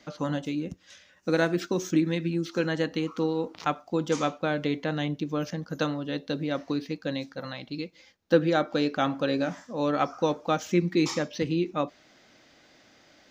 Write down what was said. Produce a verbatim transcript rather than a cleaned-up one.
पास होना चाहिए। अगर आप इसको फ्री में भी यूज़ करना चाहते हैं तो आपको जब आपका डेटा नाइन्टी परसेंट ख़त्म हो जाए तभी आपको इसे कनेक्ट करना है, ठीक है, तभी आपका ये काम करेगा और आपको आपका सिम के हिसाब से ही आप